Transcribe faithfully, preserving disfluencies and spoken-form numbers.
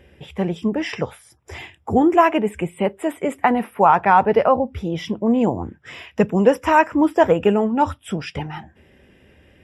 richterlichen Beschluss. Grundlage des Gesetzes ist eine Vorgabe der Europäischen Union. Der Bundestag muss der Regelung noch zustimmen.